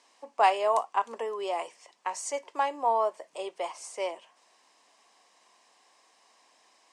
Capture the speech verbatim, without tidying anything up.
o bioamrywiaeth a sut mae modd ei fesur.